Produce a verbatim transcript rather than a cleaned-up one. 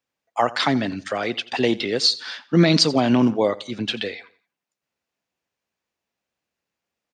archimandrite Palladius remains a well-known work even today.